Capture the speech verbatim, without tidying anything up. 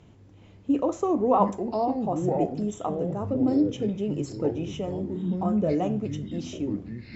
He also ruled out all possibilities of the government changing its position on the language issue